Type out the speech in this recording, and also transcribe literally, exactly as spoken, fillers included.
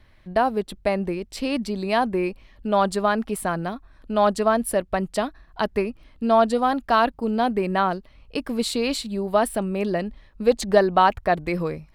ਹਰਿਆਣਾ ਵਿੱਚ ਪੈਂਦੇ ਛੇ ਜ਼ਿਲ੍ਹਿਆਂ ਦੇ ਨੌਜਵਾਨ ਕਿਸਾਨਾਂ, ਨੌਜਵਾਨ ਸਰਪੰਚਾਂ ਅਤੇ ਨੌਜਵਾਨ ਕਾਰਕੁੰਨਾਂ ਦੇ ਨਾਲ ਇੱਕ ਵਿਸ਼ੇਸ਼ ਯੁਵਾ ਸੰਮੇਲਨ ਵਿੱਚ ਗੱਲਬਾਤ ਕਰਦੇ ਹੋਏ